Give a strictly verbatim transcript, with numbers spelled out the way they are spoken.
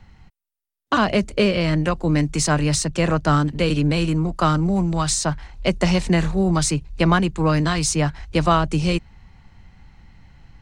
A et E E N-dokumenttisarjassa kerrotaan Daily Mailin mukaan muun muassa, että Hefner huumasi ja manipuloi naisia ja vaati heitä